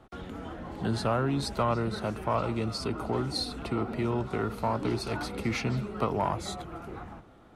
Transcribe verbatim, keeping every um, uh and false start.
Nazari's daughters had fought against the courts to appeal their father's execution, but lost.